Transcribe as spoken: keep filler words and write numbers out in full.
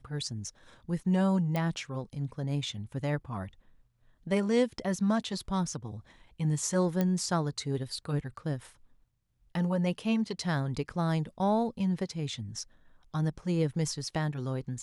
persons with no natural inclination for their part. They lived as much as possible in the sylvan solitude of Skuyter Cliff, and when they came to town declined all invitations on the plea of Missus van der Luyden's